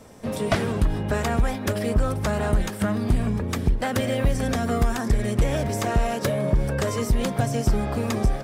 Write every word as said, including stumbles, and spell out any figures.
To you, but I wait, no we go far away from you. That be the reason I go on to the day beside you. Cause it's sweet, but it's so cool.